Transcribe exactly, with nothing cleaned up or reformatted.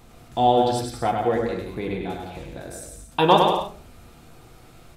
all just prep work and creating that canvas. I'm also